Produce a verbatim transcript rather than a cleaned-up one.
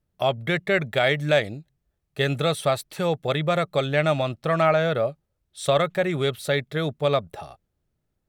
Updated guideline କେନ୍ଦ୍ର ସ୍ୱାସ୍ଥ୍ୟ ଓ ପରିବାର କଲ୍ୟାଣ ମନ୍ତ୍ରଣାଳୟର ସରକାରୀ ୱେବସାଇଟରେ ଉପଲବ୍ଧ ।